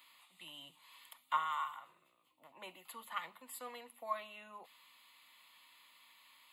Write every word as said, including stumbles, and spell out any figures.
be um, maybe too time consuming for you.